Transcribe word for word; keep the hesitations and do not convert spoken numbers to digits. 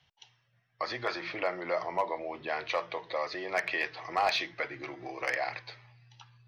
Az igazi fülemüle a maga módján csattogta az énekét, a másik pedig rugóra járt.